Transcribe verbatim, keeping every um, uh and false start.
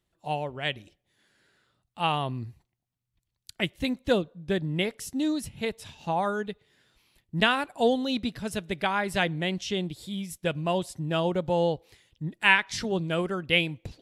already. Um, I think the the Knicks news hits hard, not only because of the guys I mentioned. He's the most notable actual Notre Dame